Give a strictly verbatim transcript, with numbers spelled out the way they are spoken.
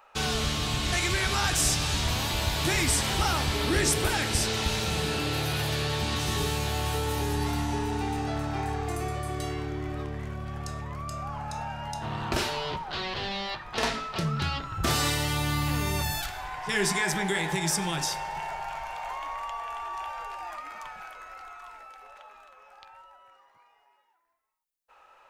Thank you very much. Peace, love, respect. Cheers, you guys have been great. Thank you so much.